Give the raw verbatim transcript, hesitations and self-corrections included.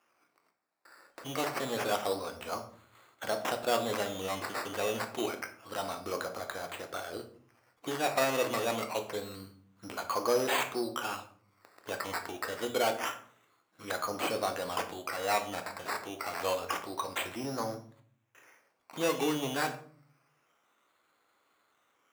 Inwestycje Grafa Urodzio, radca prawny zajmujący się udziałem spółek w ramach bloga prokreacja kropka p l. I z Rafałem rozmawiamy o tym, dla kogo jest spółka, jaką spółkę wybrać, jaką przewagę ma spółka jawna, czy też spółka z o o e, spółką cywilną i ogólnie na